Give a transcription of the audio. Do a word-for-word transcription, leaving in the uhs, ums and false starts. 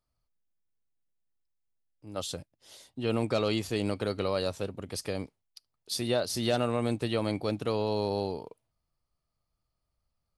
No sé. Yo nunca lo hice y no creo que lo vaya a hacer porque es que si ya, si ya normalmente yo me encuentro